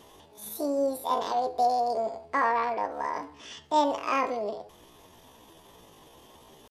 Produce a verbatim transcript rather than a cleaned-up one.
seas and everything all around the world. Then um